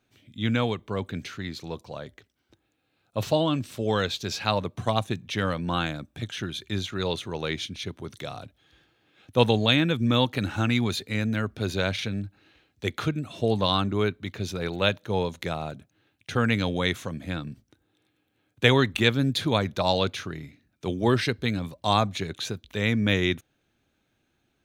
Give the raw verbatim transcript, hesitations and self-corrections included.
You know what broken trees look like. A fallen forest is how the prophet Jeremiah pictures Israel's relationship with God. Though the land of milk and honey was in their possession, they couldn't hold on to it because they let go of God, turning away from Him. They were given to idolatry, the worshiping of objects that they made